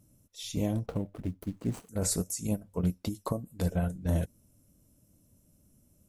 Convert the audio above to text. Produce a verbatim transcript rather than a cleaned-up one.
Ŝi ankaŭ kritikis la socian politikon de la lernejo.